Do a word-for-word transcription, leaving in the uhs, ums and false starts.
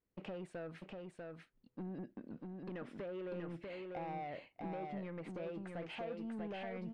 a case of a case of you know failing, you know, failing uh, uh, making your mistakes. Making your like mistakes. How do you like learn